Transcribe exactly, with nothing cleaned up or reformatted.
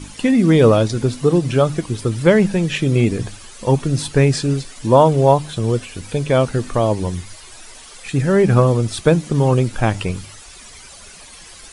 Kitty realized that this little junket was the very thing she needed: open spaces, long walks on which to think out her problem. She hurried home and spent the morning packing.